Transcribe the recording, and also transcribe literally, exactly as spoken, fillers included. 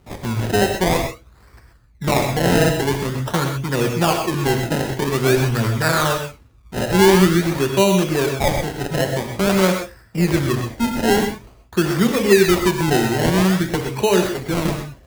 but not normal because, you know, it's not in the sort of version right now. Uh, anyone who uses the phone will be able to access the smartphone camera using the speaker. Presumably this would be a one because of course, again,